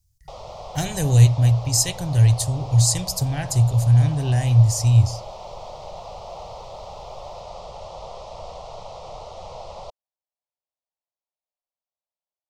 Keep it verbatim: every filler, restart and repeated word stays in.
Underweight might be secondary to or symptomatic of an underlying disease.